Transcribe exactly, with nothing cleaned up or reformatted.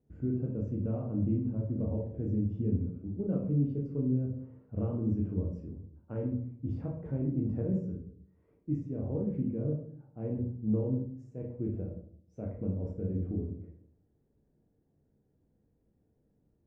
geführt hat, dass sie da an dem Tag überhaupt präsentieren dürfen, unabhängig jetzt von der Rahmensituation. Ein „Ich habe kein Interesse" ist ja häufiger ein Non sequitur, sagt man aus der Rhetorik.